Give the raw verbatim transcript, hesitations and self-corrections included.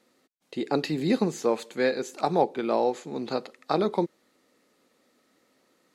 Die Antivirensoftware ist Amok gelaufen und hat alle Computer